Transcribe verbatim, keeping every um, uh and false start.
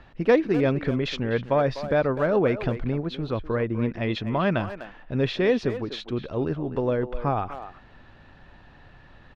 He gave the young commissioner advice about a railway company which was operating in Asia Minor, and the shares of which stood a little below par.